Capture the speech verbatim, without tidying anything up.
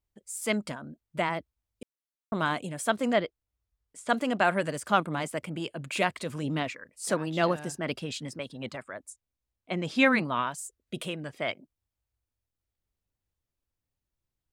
symptom that, you know, something that, something about her that is compromised that can be objectively measured. So gotcha. We know if this medication is making a difference. And the hearing loss became the thing.